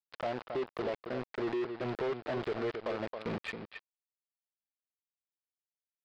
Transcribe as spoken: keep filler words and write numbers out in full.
translate selections, predict, import and generate foreign exchange change.